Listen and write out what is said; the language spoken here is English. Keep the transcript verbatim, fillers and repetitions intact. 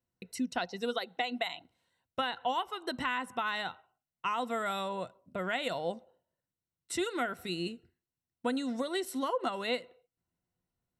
like two touches. It was like bang, bang. But off of the pass by Alvaro Barreal to Murphy, when you really slow-mo it,